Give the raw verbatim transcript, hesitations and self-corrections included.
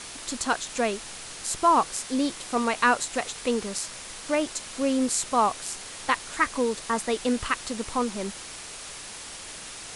to touch Drake. Sparks leaped from my outstretched fingers, great green sparks that crackled as they impacted upon him.